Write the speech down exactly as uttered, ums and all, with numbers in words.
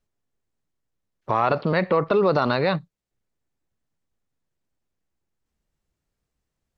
भारत में टोटल बताना क्या?